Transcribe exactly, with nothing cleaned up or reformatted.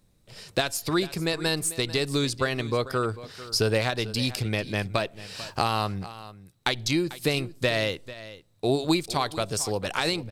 That's three That's commitments. Three commitments. They did lose they Brandon did lose Booker, Brandon Booker, so they had a so decommitment. But um, I do think that we've talked about this a little bit. I think